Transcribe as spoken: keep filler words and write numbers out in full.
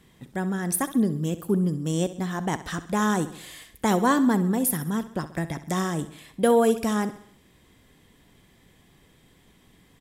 ประมาณสักหนึ่งเมตรคูณหนึ่งเมตรนะคะแบบพับได้แต่ว่ามันไม่สามารถปรับระดับได้โดยการ